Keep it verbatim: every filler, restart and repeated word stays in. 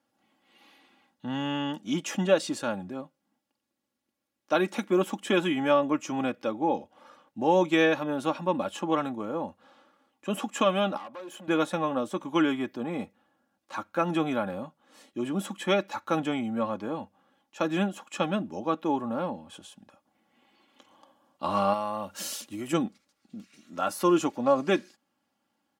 음, 이춘자 씨 사연인데요. 딸이 택배로 속초에서 유명한 걸 주문했다고 뭐게 하면서 한번 맞춰보라는 거예요. 전 속초하면 아바이 순대가 생각나서 그걸 얘기했더니 닭강정이라네요. 요즘은 속초에 닭강정이 유명하대요. 차디는 속초하면 뭐가 떠오르나요? 하셨습니다. 아, 이게 좀 낯설으셨구나. 근데